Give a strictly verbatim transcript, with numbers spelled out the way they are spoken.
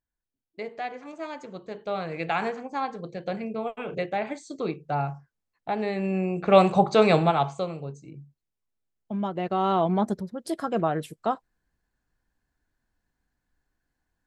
내 딸이 상상하지 못했던, 이게 나는 상상하지 못했던 행동을 내 딸이 할 수도 있다. 라는 그런 걱정이 엄마를 앞서는 거지. 엄마, 내가 엄마한테 더 솔직하게 말해줄까?